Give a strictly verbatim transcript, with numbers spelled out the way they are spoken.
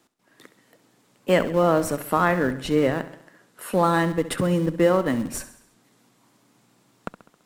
It was a fighter jet flying between the buildings.